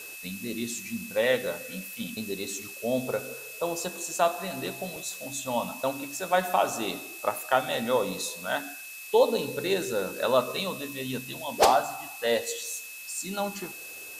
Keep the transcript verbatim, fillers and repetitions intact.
tem endereço de entrega, enfim, endereço de compra. Então você precisa aprender como isso funciona. Então o que, que você vai fazer para ficar melhor isso, né? Toda empresa, ela tem ou deveria ter uma base de testes. Se não tiver,